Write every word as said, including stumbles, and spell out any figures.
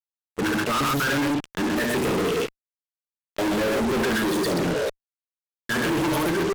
in a transparent and ethical way, and their competence system.